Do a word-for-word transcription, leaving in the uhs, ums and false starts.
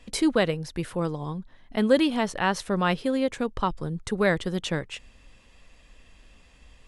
two weddings before long, and Liddy has asked for my heliotrope poplin to wear to the church.